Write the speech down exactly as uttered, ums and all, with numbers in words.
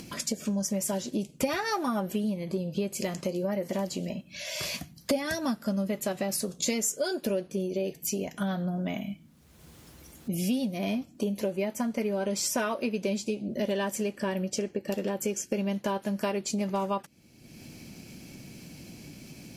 Ce frumos mesaj. Teama vine din viețile anterioare, dragii mei. Teama că nu veți avea succes într-o direcție anume vine dintr-o viață anterioară sau, evident, și din relațiile karmice pe care le-ați experimentat, în care cineva v-a